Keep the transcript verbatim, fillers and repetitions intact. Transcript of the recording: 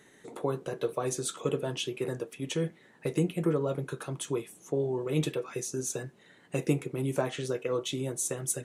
Support that devices could eventually get in the future, I think Android eleven could come to a full range of devices, and I think manufacturers like L G and Samsung